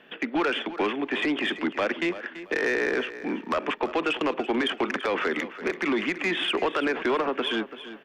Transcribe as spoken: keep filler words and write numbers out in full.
στην κούραση του κόσμου, τη σύγχυση που υπάρχει, ε, αποσκοπώντας το να αποκομίσει πολιτικά ωφέλη. Με επιλογή της, όταν έρθει η ώρα θα τα συζητήσει.